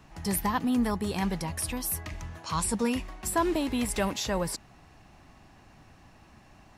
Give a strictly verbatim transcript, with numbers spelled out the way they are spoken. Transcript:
Does that mean they'll be ambidextrous? Possibly. Some babies don't show a